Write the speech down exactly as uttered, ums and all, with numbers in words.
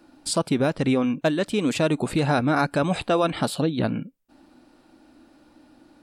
منصة باتريون التي نشارك فيها معك محتوى حصريا.